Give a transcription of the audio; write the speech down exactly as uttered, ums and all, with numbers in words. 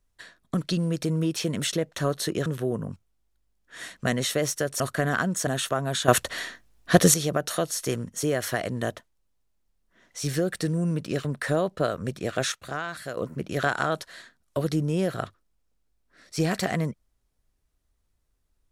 und ging mit den Mädchen im Schlepptau zu ihren Wohnungen. Meine Schwester, noch keine Anzeichen der Schwangerschaft, hatte sich aber trotzdem sehr verändert. Sie wirkte nun mit ihrem Körper, mit ihrer Sprache und mit ihrer Art ordinärer. Sie hatte einen